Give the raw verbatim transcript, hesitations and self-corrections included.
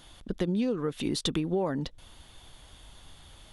But the mule refused to be warned.